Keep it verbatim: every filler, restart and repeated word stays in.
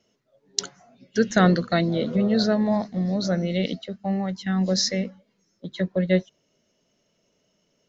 dutandukanye jya unyuzamo umuzanire icyo kunywa cyangwa se icyo kurya cyoroheje